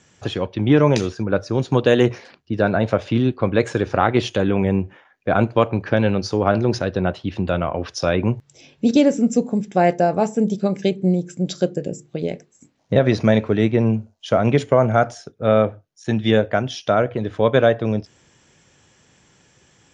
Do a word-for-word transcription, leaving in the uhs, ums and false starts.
Optimierungen oder Simulationsmodelle, die dann einfach viel komplexere Fragestellungen beantworten können und so Handlungsalternativen dann auch aufzeigen. Wie geht es in Zukunft weiter? Was sind die konkreten nächsten Schritte des Projekts? Ja, wie es meine Kollegin schon angesprochen hat, äh, sind wir ganz stark in der Vorbereitung